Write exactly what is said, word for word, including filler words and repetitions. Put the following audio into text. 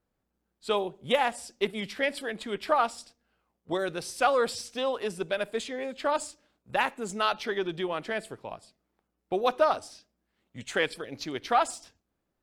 So yes, if you transfer into a trust where the seller still is the beneficiary of the trust, that does not trigger the due on transfer clause. But what does? You transfer into a trust,